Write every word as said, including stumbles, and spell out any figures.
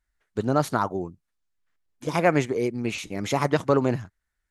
بان انا اصنع جون. دي حاجه مش ب... مش يعني مش اي حد ياخد باله منها.